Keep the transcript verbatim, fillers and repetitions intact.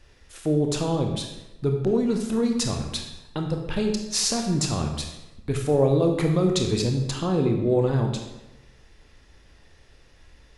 four times, the boiler three times, and the paint seven times before a locomotive is entirely worn out.